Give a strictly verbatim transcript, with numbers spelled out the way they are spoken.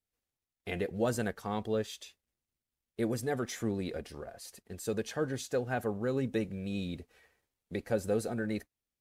and it wasn't accomplished, it was never truly addressed. And so the Chargers still have a really big need, because those underneath